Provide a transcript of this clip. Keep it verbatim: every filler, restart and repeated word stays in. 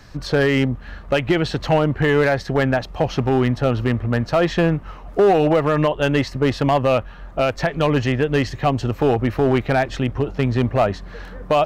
team, they give us a time period as to when that's possible in terms of implementation, or whether or not there needs to be some other uh, technology that needs to come to the fore before we can actually put things in place. But